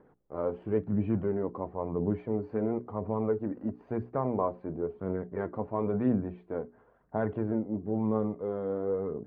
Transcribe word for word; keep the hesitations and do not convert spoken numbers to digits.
Ee, sürekli bir şey dönüyor kafanda. Bu şimdi senin kafandaki bir iç sesten bahsediyorsun. Hani ya kafanda değildi işte. Herkesin bulunan e,